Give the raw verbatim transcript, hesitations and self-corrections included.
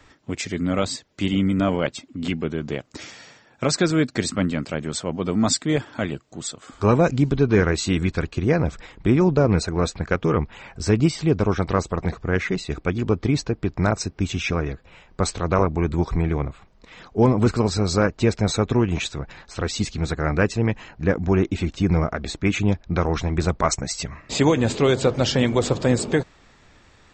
в очередной раз переименовать ГИБДД. Рассказывает корреспондент «Радио Свобода» в Москве Олег Кусов. Глава ГИБДД России Виктор Кирьянов привел данные, согласно которым за десять лет в дорожно-транспортных происшествиях погибло триста пятнадцать тысяч человек, пострадало более двух миллионов. Он высказался за тесное сотрудничество с российскими законодателями для более эффективного обеспечения дорожной безопасности. Сегодня строятся отношения госавтоинспекции